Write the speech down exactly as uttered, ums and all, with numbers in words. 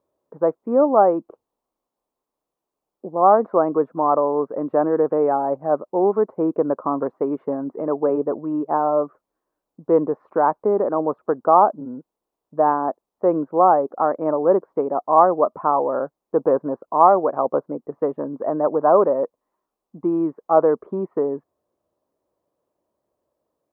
Because I feel like large language models and generative A I have overtaken the conversations in a way that we have been distracted and almost forgotten that things like our analytics data are what power the business, are what help us make decisions, and that without it, these other pieces